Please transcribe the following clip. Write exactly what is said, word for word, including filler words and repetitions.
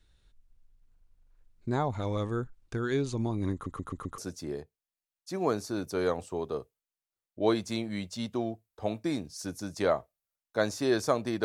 Now, however, there is among an 四节，经文是这样说的：我已经与基督同定十字架，感谢上帝的